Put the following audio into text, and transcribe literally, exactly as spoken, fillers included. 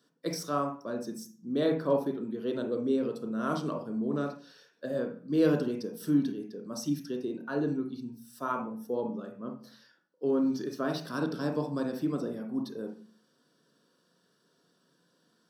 extra, weil es jetzt mehr gekauft wird und wir reden dann über mehrere Tonnagen, auch im Monat, äh, mehrere Drähte, Fülldrähte, Massivdrähte in allen möglichen Farben und Formen, sag ich mal. Und jetzt war ich gerade drei Wochen bei der Firma und sage, ja gut, äh,